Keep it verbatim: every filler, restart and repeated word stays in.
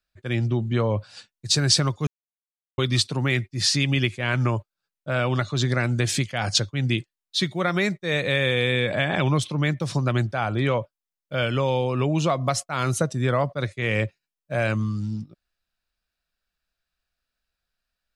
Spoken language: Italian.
mettere in dubbio che ce ne siano così poi di strumenti simili che hanno eh, una così grande efficacia, quindi sicuramente è, è uno strumento fondamentale. Io eh, lo, lo uso abbastanza, ti dirò, perché ehm,